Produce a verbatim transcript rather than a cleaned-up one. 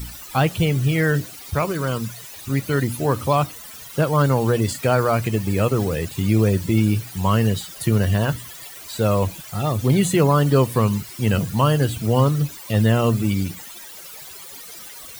I came here probably around three thirty, four o'clock. That line already skyrocketed the other way to U A B minus two and a half. So wow. When you see a line go from, you know, minus one and now the